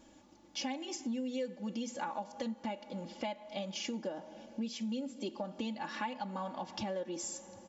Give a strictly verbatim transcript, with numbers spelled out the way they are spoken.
Chinese New Year goodies are often packed in fat and sugar, which means they contain a high amount of calories.